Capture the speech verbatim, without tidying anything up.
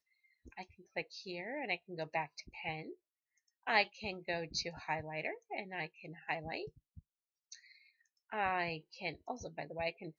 I can click here and I can go back to pen. I can go to highlighter and I can highlight. I can also, by the way, I can